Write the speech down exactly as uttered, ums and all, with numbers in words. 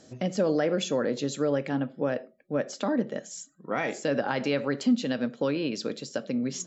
And so a labor shortage is really kind of what, what started this. Right. So the idea of retention of employees, which is something we